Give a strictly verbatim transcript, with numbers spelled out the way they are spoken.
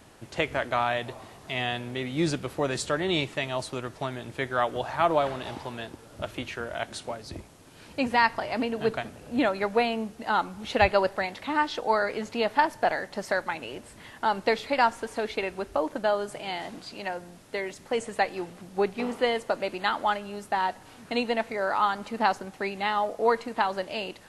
take that guide and maybe use it before they start anything else with a deployment and figure out, well, how do I want to implement a feature X, Y, Z? Exactly. I mean, with, okay. you know, you're weighing, um, should I go with branch cache or is D F S better to serve my needs? Um, there's trade-offs associated with both of those, and, you know, there's places that you would use this but maybe not want to use that. And even if you're on two thousand three now or two thousand eight,